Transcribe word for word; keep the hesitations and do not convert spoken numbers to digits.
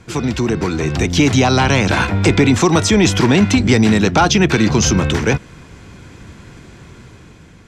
Forniture e bollette, chiedi all'Arera e per informazioni e strumenti vieni nelle pagine per il consumatore